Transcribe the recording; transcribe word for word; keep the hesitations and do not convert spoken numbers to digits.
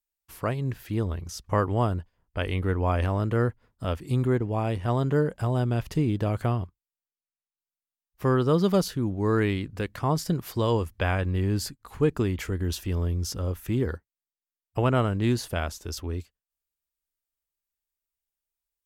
Frightened Feelings, Part one by Ingrid Y. Helander of ingrid y helander l m f t dot com. For those of us who worry, the constant flow of bad news quickly triggers feelings of fear. I went on a news fast this week.